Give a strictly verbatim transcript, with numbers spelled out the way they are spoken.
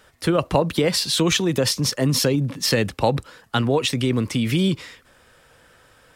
To a pub, yes, socially distance inside said pub and watch the game on T V.